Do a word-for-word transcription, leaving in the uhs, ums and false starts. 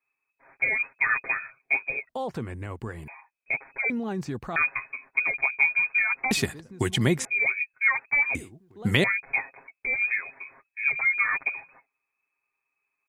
Ultimate no-brainer. Streamlines your process, which makes you